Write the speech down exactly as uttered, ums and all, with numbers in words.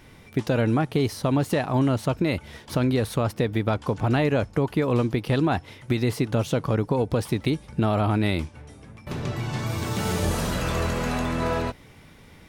वितरणमा केही समस्या आउन सक्ने संघीय स्वास्थ्य विभागको भनाइ र टोकियो ओलम्पिक खेलमा विदेशी दर्शकहरूको उपस्थिति नरहने।